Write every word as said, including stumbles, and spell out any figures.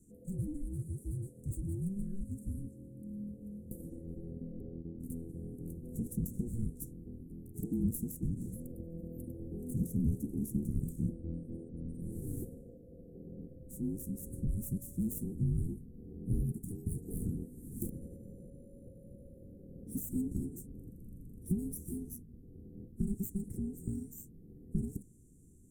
Jesus Christ, it's just so odd. Why would it come back now? He's seen things. He knows things. What if he's not coming for us? What if